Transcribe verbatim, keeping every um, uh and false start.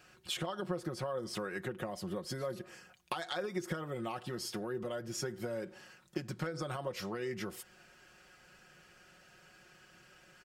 Chicago press gets hard on the story. It could cost him jobs. See, like, I, I think it's kind of an innocuous story, but I just think that it depends on how much rage or